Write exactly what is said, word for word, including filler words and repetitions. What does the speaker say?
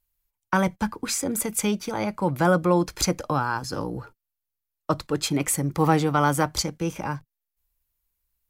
Ale pak už jsem se cítila jako velbloud před oázou. Odpočinek jsem považovala za přepich a